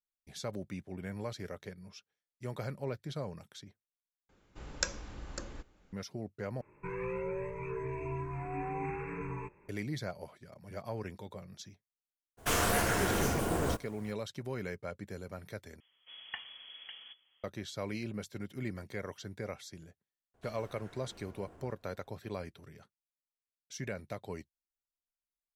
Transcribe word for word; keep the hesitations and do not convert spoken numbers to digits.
savupiipullinen lasirakennus, jonka hän oletti saunaksi. Myös hulppea mo... eli lisäohjaamo ja aurinkokansi. Keskelun ja laski voileipää pitelevän käten. Takissa oli ilmestynyt ylimmän kerroksen terassille ja alkanut laskeutua portaita kohti laituria. Sydän takoi.